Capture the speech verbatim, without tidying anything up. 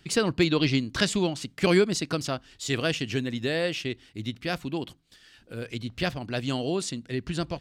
que ça dans le pays d'origine. Très souvent, c'est curieux, mais c'est comme ça. C'est vrai chez Johnny Hallyday, chez Edith Piaf ou d'autres. Euh, Edith Piaf, par exemple, La vie en rose, c'est une, elle est plus importante